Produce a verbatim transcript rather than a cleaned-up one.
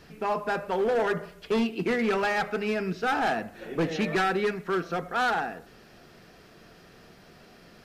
thought that the Lord can't hear you laughing inside, but she got in for a surprise.